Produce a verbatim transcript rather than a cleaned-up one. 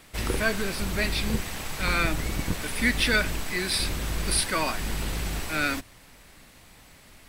Fabulous invention. Um, the future is the sky. Um,